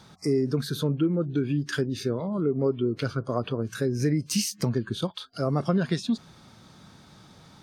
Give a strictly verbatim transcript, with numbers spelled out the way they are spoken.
Et donc ce sont deux modes de vie très différents. Le mode classe préparatoire est très élitiste en quelque sorte. Alors ma première question,